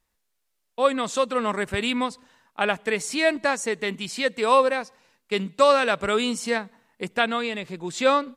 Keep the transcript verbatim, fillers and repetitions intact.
Hoy nosotros nos referimos a las trescientas setenta y siete obras que en toda la provincia están hoy en ejecución